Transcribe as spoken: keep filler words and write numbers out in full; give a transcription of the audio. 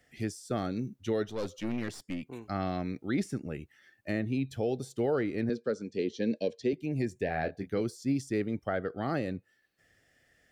his son, George Loves Junior, speak mm. um, recently. And he told a story in his presentation of taking his dad to go see Saving Private Ryan.